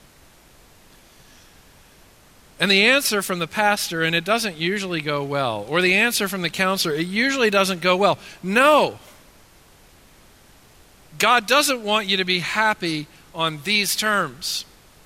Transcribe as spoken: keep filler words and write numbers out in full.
And the answer from the pastor, and it doesn't usually go well, or the answer from the counselor, it usually doesn't go well. No. God doesn't want you to be happy on these terms.